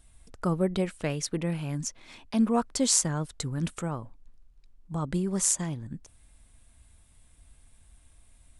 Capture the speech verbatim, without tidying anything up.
covered her face with her hands, and rocked herself to and fro. Bobby was silent.